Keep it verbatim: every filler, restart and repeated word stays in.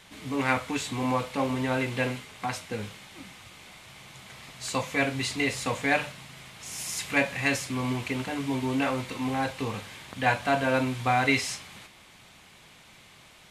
menghapus, memotong, menyalin, dan paste. Software bisnis. Software spreadsheet memungkinkan pengguna untuk mengatur data dalam baris